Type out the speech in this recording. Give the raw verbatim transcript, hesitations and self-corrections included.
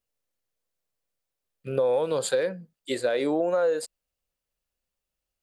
No, no sé. Quizá hay una de